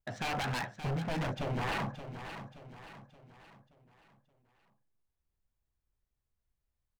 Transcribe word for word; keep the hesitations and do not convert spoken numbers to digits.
Tại sao bạn lại muốn gia nhập trong đó?